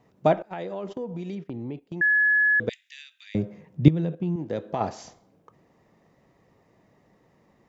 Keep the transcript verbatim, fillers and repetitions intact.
But I also believe in making better by developing the past.